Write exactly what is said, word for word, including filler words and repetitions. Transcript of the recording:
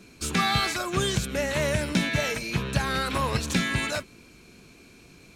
Was a rich man.